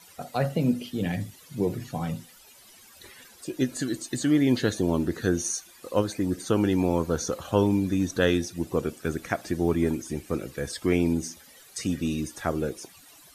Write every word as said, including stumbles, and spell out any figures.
I think, you know, we'll be fine. So it's, it's, it's a really interesting one because obviously with so many more of us at home these days, we've got a, there's a captive audience in front of their screens, T Vs, tablets.